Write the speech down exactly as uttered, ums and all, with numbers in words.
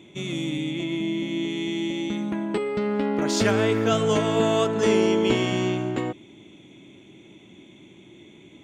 Прощай холодный мир.